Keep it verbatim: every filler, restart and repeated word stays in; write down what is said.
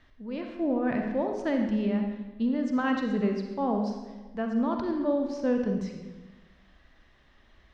Wherefore, a false idea, inasmuch as it is false, does not involve certainty.